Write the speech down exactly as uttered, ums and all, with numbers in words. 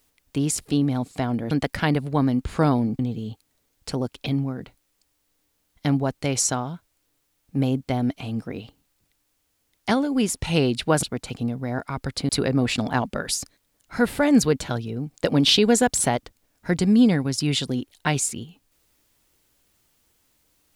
These female founders weren't the kind of woman prone to look inward. And what they saw made them angry. Eloise Page was were taking a rare opportunity to emotional outbursts. Her friends would tell you that when she was upset, her demeanor was usually icy.